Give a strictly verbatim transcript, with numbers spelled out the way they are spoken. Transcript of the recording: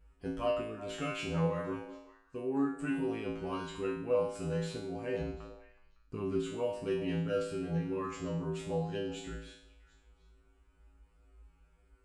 In popular discussion, however, the word frequently implies great wealth in a single hand, though this wealth may be invested in a large number of small industries.